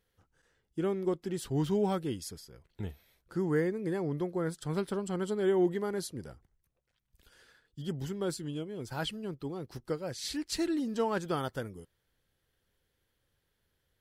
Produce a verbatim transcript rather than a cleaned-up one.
이런 것들이 소소하게 있었어요. 네. 그 외에는 그냥 운동권에서 전설처럼 전해져 내려오기만 했습니다. 이게 무슨 말씀이냐면 사십 년 동안 국가가 실체를 인정하지도 않았다는 거예요.